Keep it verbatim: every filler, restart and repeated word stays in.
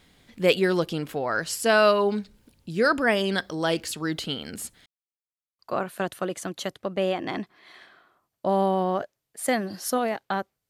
that you're looking for. So your brain likes routines. För att få liksom kött på benen. Och sen såg jag att